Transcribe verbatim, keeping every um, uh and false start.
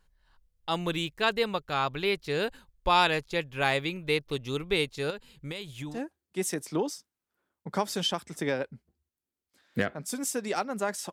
अमरीका दे मकाबले च भारत च ड्राइविंग दे तजुर्बे च में you Gehst jetzt los und kaufst dir eine Schachtel Zigaretten. Ja. Dann zündest du die an und sagst,